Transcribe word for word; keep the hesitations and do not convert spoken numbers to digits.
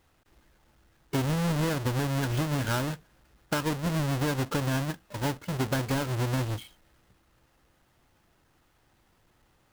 Et l'univers de manière générale parodie l'univers de Conan, rempli de bagarres et de magie.